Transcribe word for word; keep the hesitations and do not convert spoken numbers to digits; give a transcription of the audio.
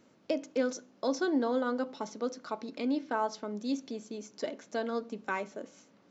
It is also no longer possible to copy any files from these P Cs to external devices.